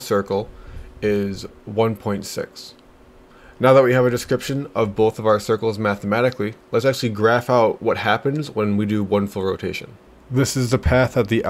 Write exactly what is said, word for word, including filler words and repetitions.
circle is one point six. Now that we have a description of both of our circles mathematically, let's actually graph out what happens when we do one full rotation. This is the path that the